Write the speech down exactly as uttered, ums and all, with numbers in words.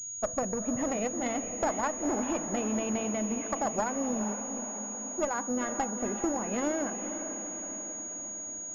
เปิดดู Pinterest นะแต่ว่าหนูเห็นในในในในนี้เขาแบบว่ามีเวลางานแต่งสวยๆอ่ะ